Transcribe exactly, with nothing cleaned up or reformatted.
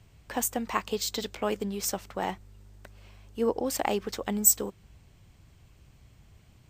custom package to deploy the new software. You are also able to uninstall